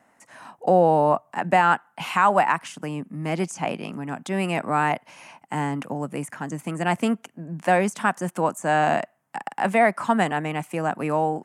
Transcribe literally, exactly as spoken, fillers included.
or about how we're actually meditating. We're not doing it right, and all of these kinds of things. And I think those types of thoughts are, are very common. I mean, I feel like we all